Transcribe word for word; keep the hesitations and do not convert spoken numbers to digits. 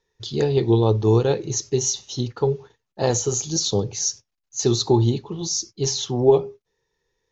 que a reguladora especificam essas lições, seus currículos e sua